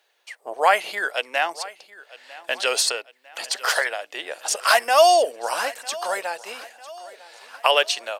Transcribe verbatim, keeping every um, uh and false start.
right here, announce it. And Joe said, that's a great idea. I said, I know, right? That's a great idea. I'll let you know.